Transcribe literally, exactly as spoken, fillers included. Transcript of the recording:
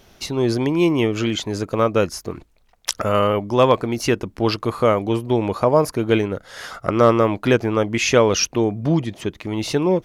Внесено изменения в жилищное законодательство. Глава комитета по ЖКХ Госдумы Хованская Галина, она нам клятвенно обещала, что будет все-таки внесено.